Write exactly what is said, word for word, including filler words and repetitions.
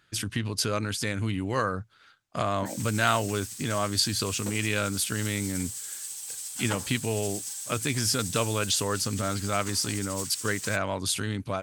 for people to understand who you were. Um, right. But now with, you know, obviously social media and the streaming and, you know, people, I think it's a double-edged sword sometimes, because obviously, you know, it's great to have all the streaming platforms.